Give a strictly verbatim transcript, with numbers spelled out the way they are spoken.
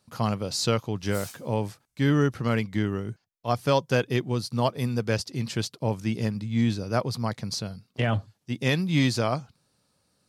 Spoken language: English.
kind of a circle jerk of Guru promoting Guru. I felt that it was not in the best interest of the end user. That was my concern. Yeah. The end user